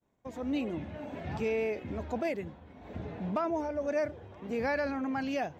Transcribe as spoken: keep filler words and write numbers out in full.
Osornino, que nos cooperen. Vamos a lograr llegar a la normalidad.